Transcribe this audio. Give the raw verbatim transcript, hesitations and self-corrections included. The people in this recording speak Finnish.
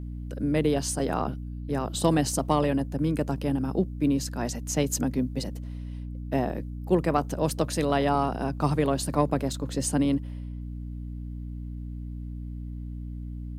mediassa ja, ja somessa paljon, että minkä takia nämä uppiniskaiset seitsemänkymppiset ö, kulkevat ostoksilla ja kahviloissa, kauppakeskuksissa, niin